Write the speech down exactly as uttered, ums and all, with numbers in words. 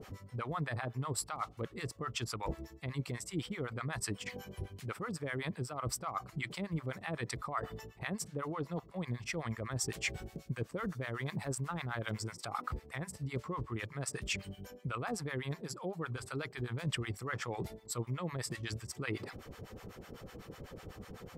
the one that had no stock but is purchasable, and you can see here the message. The first variant is out of stock, you can't even add it to cart, hence there was no point in showing a message. The third variant has nine items in stock, hence the appropriate message. The last variant is over the selected inventory threshold, so no message is displayed.